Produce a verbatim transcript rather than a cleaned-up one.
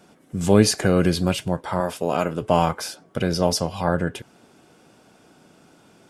Voice code is much more powerful out of the box, but it is also harder to